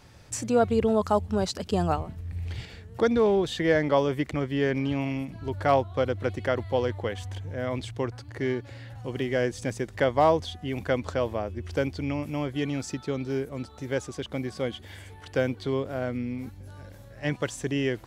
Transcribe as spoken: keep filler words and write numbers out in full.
Decidiu abrir um local como este aqui em Angola? Quando eu cheguei a Angola vi que não havia nenhum local para praticar o polo equestre. É um desporto que obriga a existência de cavalos e um campo relevado e, portanto, não, não havia nenhum sítio onde, onde tivesse essas condições. Portanto, um, em parceria